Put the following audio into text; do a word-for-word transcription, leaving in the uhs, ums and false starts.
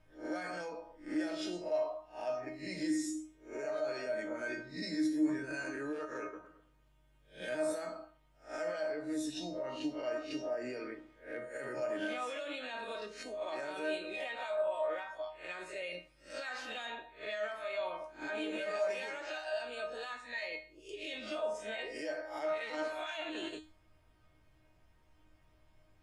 Right now, we are super have the biggest, we are one of the biggest projects in the world. You understand? Alright, if we see Chupa, Chupa, Chupa heal me. Everybody knows. No, we don't even have to go to Chupa. Yeah, I mean, we can talk about Rafa. You know what I'm saying? Flash done, we are Rafa yours. I mean, we are Rafa, I mean, up to last night. He came jokes, man. Yeah, I, I, I,